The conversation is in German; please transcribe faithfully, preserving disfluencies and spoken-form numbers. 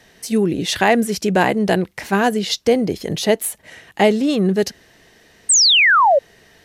Juli schreiben sich die beiden dann quasi ständig in Chats. Eileen wird